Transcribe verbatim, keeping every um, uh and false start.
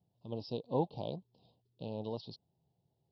I'm going to say OK, and let's just